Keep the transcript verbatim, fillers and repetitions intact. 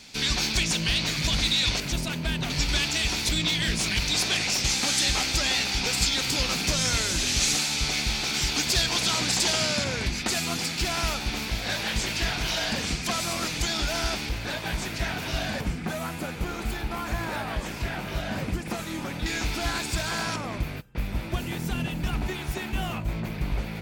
Face it, man, you're fucking ill. Just like Mad Dog, leave Van Damme between your ears in empty space. One day, my friend, let's see your pull a bird. The tables always turn. Ten bucks a cup. And that's a capitalist. Five more to fill it up. And that's a capitalist. Now I've got booze in my house. And that's a capitalist. Pissed on you when you pass out. When you decided nothing's enough.